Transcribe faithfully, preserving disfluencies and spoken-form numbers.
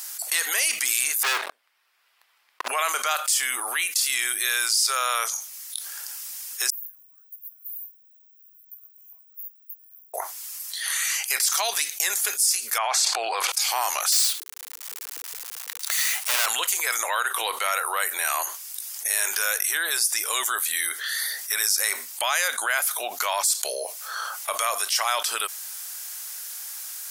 It may be that what I'm about to read to you is uh, is it's called the Infancy Gospel of Thomas, and I'm looking at an article about it right now. And uh, here is the overview. It is a biographical gospel about the childhood of